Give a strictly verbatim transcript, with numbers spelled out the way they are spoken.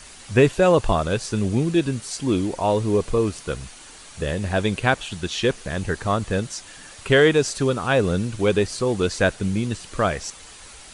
They fell upon us, and wounded and slew all who opposed them. Then, having captured the ship and her contents, carried us to an island, where they sold us at the meanest price.